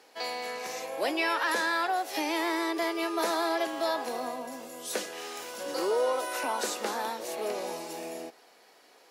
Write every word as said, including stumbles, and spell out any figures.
When you're out of hand and your muddy bubbles roll across my floor.